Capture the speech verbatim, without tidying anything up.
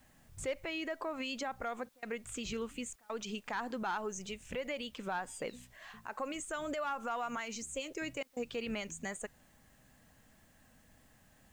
C P I da Covid aprova quebra de sigilo fiscal de Ricardo Barros e de Frederic Vassev. A comissão deu aval a mais de cento e oitenta requerimentos nessa